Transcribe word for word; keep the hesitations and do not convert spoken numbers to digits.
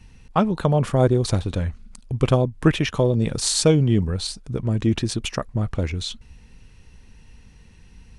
I will come on Friday or Saturday, but our British colony are so numerous that my duties obstruct my pleasures.